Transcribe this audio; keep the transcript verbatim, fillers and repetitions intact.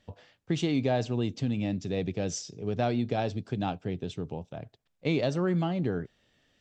Appreciate you guys really tuning in today, because without you guys, we could not create this ripple effect. Hey, as a reminder,